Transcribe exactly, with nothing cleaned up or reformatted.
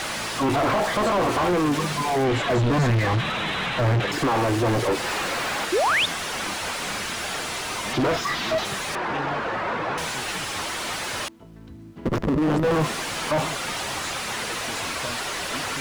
فترة بتعلم في أسبانيا يعني اسمع الأسباني طبعا بس